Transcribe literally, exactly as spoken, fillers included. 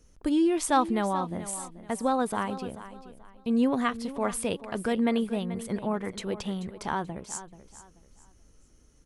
But you yourself know all this, as well as I do, and you will have to forsake a good many things in order to attain to others.